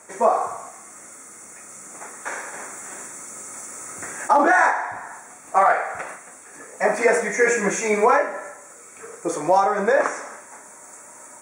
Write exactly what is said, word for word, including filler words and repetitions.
Fuck. I'm back! Alright. M T S Nutrition Machine Way. Put some water in this.